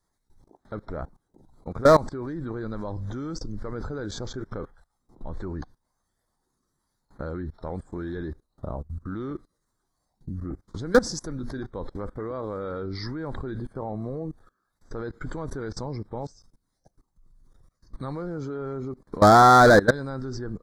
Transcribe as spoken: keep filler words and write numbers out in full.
Hop là. Donc là, en théorie, il devrait y en avoir deux, ça nous permettrait d'aller chercher le coffre. En théorie. Ah oui, par contre, faut y aller. Alors, bleu, bleu. J'aime bien le système de téléporte. Il va falloir euh, jouer entre les différents mondes. Ça va être plutôt intéressant, je pense. Non, moi, je... je... Voilà, et là, il y en a un deuxième.